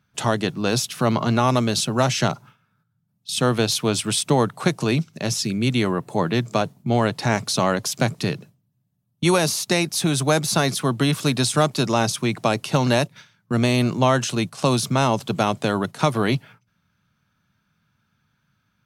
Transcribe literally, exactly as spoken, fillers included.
target list from Anonymous Russia. Service was restored quickly, S C Media reported, but more attacks are expected. U S states whose websites were briefly disrupted last week by Killnet remain largely closed-mouthed about their recovery.